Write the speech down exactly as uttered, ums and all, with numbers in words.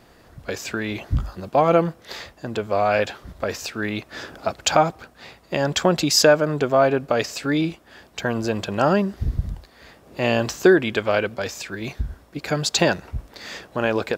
by three on the bottom, and divide by three up top. And twenty-seven divided by three turns into nine, and thirty divided by three becomes ten. When I look at